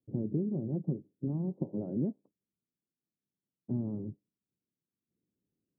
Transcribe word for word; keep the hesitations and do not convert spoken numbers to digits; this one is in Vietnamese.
thời tiết là nó thực nó thuận lợi nhất. Ờ.